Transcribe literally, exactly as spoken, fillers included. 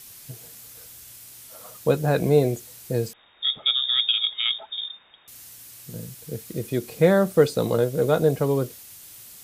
What that means is, if, if you care for someone, I've, I've gotten in trouble with